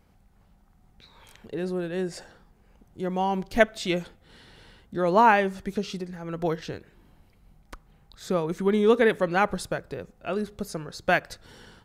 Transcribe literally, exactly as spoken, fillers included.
It is what it is. Your mom kept you. You're alive because she didn't have an abortion. So if you, when you look at it from that perspective, at least put some respect